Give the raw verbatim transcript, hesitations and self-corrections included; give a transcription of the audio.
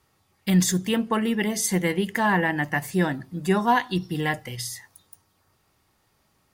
En su tiempo libre se dedica a la natación, yoga y pilates.